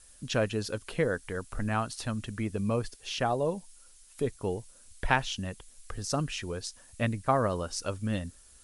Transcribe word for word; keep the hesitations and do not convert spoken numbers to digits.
judges of character pronounced him to be the most shallow, fickle, passionate, presumptuous, and garrulous of men.